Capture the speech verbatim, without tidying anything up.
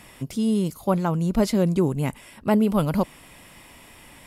ที่คนเหล่านี้เผชิญอยู่เนี่ยมันมีผลกระทบ